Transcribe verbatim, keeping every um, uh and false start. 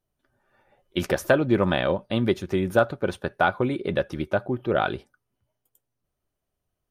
Il castello di Romeo è invece utilizzato per spettacoli ed attività culturali.